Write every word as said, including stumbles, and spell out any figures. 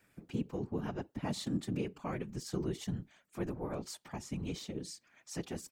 people who have a passion to be a part of the solution for the world's pressing issues, such as